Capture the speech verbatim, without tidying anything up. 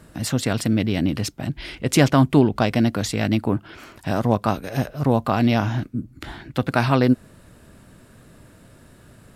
sosiaalisen median niin edespäin. Et sieltä on tullut kaikennäköisiä niin kuin ruoka, ruokaan ja totta kai hallin